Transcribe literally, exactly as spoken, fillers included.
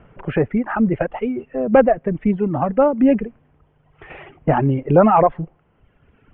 انتوا شايفين حمدي فتحي بدأ تنفيذه النهارده بيجري. يعني اللي انا اعرفه